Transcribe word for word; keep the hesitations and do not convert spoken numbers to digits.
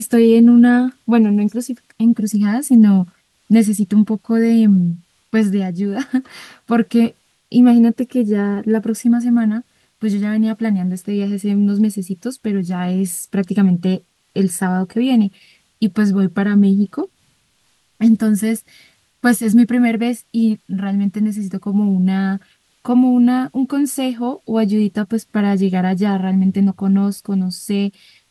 estoy en una, bueno, no encruci- encrucijada, sino necesito un poco de, mm, pues, de ayuda, porque imagínate que ya la próxima semana, pues yo ya venía planeando este viaje hace unos mesecitos, pero ya es prácticamente el sábado que viene y pues voy para México. Entonces, pues es mi primer vez y realmente necesito como una, como una, un consejo o ayudita pues para llegar allá. Realmente no conozco, no sé.